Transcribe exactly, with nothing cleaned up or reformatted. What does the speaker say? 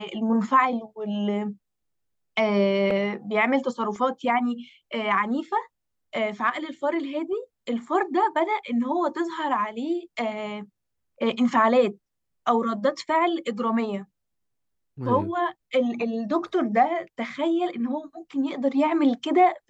المنفعل واللي بيعمل تصرفات يعني آه، عنيفة آه، في عقل الفار الهادي. الفار ده بدأ إن هو تظهر عليه آه، آه، انفعالات أو ردات فعل إجرامية. ايوه. فهو ال- الدكتور ده تخيل إن هو ممكن يقدر يعمل كده